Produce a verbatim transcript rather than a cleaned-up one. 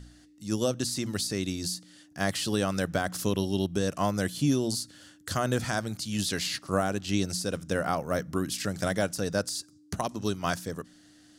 You love to see Mercedes actually on their back foot a little bit, on their heels, kind of having to use their strategy instead of their outright brute strength. And I got to tell you, that's probably my favorite.